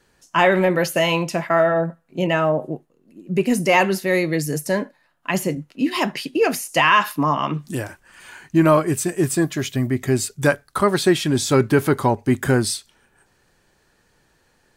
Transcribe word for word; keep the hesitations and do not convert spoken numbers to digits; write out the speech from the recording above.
I remember saying to her, you know, because Dad was very resistant, I said, you have you have staff, Mom. Yeah. You know, it's it's interesting because that conversation is so difficult because